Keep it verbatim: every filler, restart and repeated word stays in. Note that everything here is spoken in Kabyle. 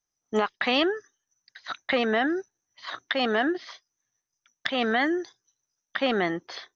Neqqim, teqqimem, teqqimemt, qqimen, qqiment.